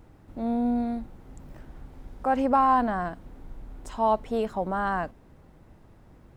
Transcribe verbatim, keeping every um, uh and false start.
อืมก็ที่บ้านอ่ะชอบพี่เขามาก